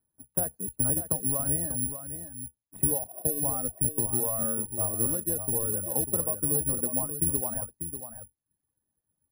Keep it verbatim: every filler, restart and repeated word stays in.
Texas. You know, I just don't run in, run in to a whole lot of people who are uh, religious or that are open about the religion or that want seem to want to have seem to want to have